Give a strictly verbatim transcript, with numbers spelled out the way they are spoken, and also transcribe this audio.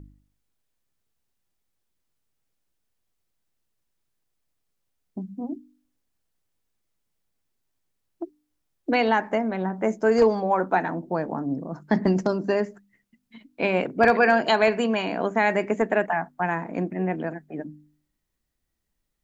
Ujú. Me late, me late. Estoy de humor para un juego, amigo. Entonces, eh, pero, pero, a ver, dime, o sea, ¿de qué se trata para entenderle rápido?